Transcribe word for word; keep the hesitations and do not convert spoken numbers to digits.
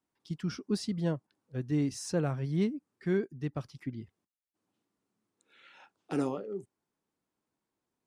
qui touche aussi bien des salariés que des particuliers? Alors,